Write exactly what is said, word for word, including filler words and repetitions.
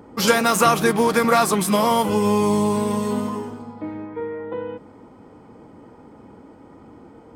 Вже назавжди будем разом знову.